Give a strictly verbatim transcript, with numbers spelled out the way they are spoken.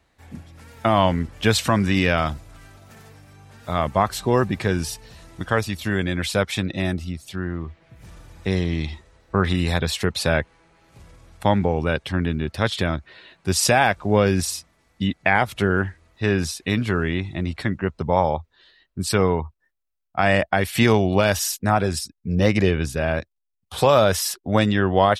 um, just from the uh, uh, box score, because McCarthy threw an interception and he threw a, or he had a strip sack fumble that turned into a touchdown. The sack was after his injury and he couldn't grip the ball. And so I I feel less, not as negative as that. Plus, when you're watch,